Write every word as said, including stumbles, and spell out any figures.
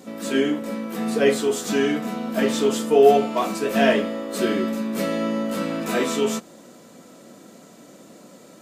two, to A sus two, A sus four, back to A, two, A sus